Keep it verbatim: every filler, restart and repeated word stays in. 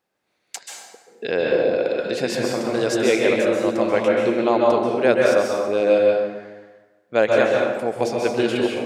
Eh, det känns som att han tar nya steg hela tiden och att han verkligen är dominant och orädd, så att eh, verkligen hoppas att det blir så.